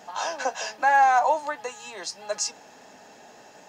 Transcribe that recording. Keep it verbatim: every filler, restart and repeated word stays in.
na over the years, nagsip